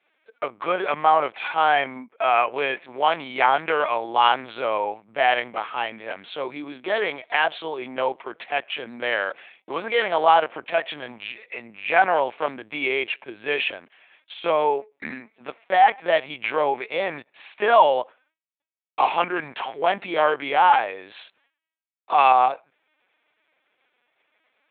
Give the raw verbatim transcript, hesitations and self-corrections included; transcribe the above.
a good amount of time uh, with one Yonder Alonso batting behind him. So he was getting absolutely no protection there. He wasn't getting a lot of protection in in general from the D H position. So the fact that he drove in still one hundred twenty R B Is, uh,